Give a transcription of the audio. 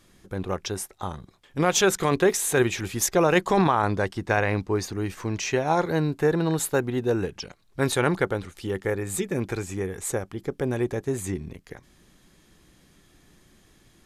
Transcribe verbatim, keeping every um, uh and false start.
pentru acest an. În acest context, Serviciul Fiscal recomandă achitarea impozitului funciar în termenul stabilit de lege. Menționăm că pentru fiecare zi de întârziere se aplică penalitate zilnică.